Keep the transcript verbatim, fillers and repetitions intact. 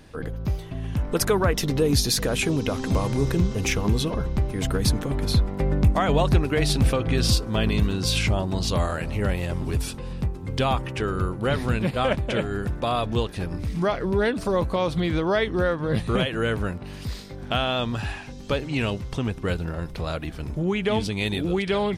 Let's go right to today's discussion with Doctor Bob Wilkin and Sean Lazar. Here's Grace in Focus. All right, welcome to Grace in Focus. My name is Sean Lazar, and here I am with Doctor Reverend Doctor Bob Wilkin. Right, Renfro calls me the Right Reverend. Right Reverend. Um, but, you know, Plymouth Brethren aren't allowed even we don't, using any of those. We don't